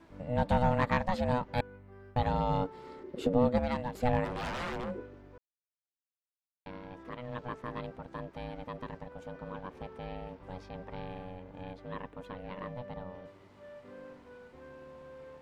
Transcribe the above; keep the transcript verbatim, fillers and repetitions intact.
no toda una carta, sino... Eh, pero supongo que mirando al cielo en el día, ¿no? Estar en una plaza tan importante, de tanta repercusión como Albacete, pues siempre es una responsabilidad grande, pero